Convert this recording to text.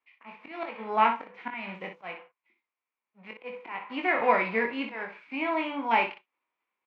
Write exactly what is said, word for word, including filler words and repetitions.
I feel like lots of times it's like th- it's that either or. You're either feeling like